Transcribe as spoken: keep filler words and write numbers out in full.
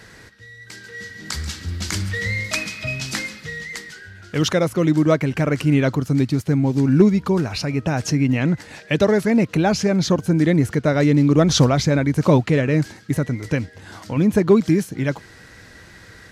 Euskarazko liburuak elkarrekin irakurtzen dituzten modu ludiko, lasai eta atseginean, eta horrezen klasean sortzen diren hizketa gaien inguruan solasean aritzeko aukera ere izaten dute. Honintze goitiz, irakurtzen